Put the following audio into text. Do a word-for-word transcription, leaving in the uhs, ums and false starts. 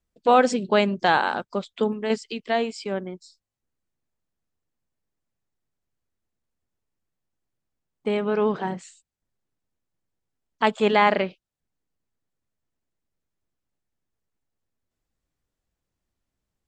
Por cincuenta costumbres y tradiciones de brujas. Aquelarre.